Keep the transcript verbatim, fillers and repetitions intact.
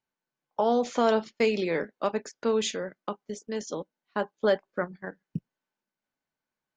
All thought of failure, of exposure, of dismissal, had fled from her.